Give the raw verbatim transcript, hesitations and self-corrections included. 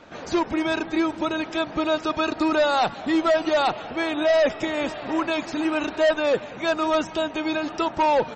Su primer triunfo en el Campeonato Apertura. Y vaya, Velázquez, un ex Libertad, ganó bastante bien el topo.